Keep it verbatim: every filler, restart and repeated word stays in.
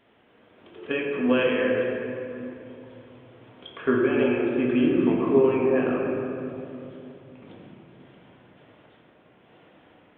thick layer preventing the C P U from cooling down.